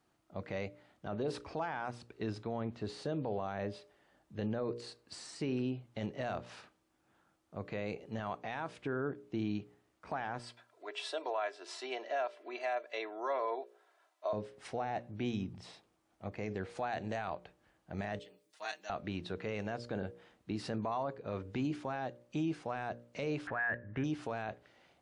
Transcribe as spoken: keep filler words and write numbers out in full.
Okay, now this clasp is going to symbolize the notes C and F. Okay, now after the clasp, which symbolizes C and F, we have a row of flat beads. Okay, they're flattened out. Imagine flattened out beads, okay, and that's going to be symbolic of B flat, E flat, A flat, D flat,